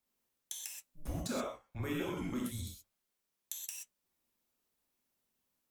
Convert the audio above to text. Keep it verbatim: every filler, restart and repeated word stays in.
Buta mai launin baƙi.